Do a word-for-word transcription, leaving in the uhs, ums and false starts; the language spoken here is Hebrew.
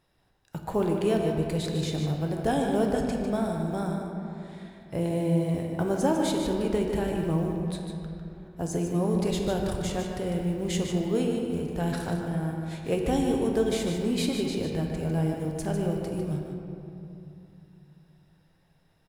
הכל הגיע וביקש להישמע, אבל עדיין לא ידעתי מה, מה. המזל הוא שתמיד הייתה אימהות. אז האימהות יש בה תחושת מימוש עבורי, היא הייתה אחד מה... היא הייתה הייעוד הראשוני שלי שידעתי עליי, אני רוצה להיות אימא.